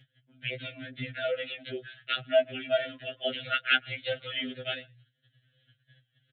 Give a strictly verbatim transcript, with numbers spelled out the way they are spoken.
এই ধরনের চিন্তা হলে কিন্তু আপনার পরিবারের উপর অযথা আর্থিক চাপ তৈরি হতে পারে।